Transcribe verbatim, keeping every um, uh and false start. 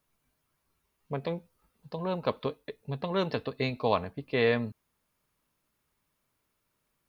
มันต้องต้องเริ่มกับตัวมันต้องเริ่มจากตัวเองก่อนนะพี่เกม